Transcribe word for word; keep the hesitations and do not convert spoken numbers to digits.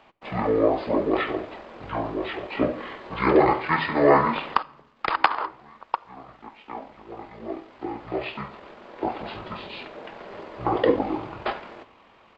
que eu acho relaxado, de um relaxado. So, if you want to kiss in the eyes, you don't need that step. If you want to do a diagnostic photosynthesis, I'm going to cover that.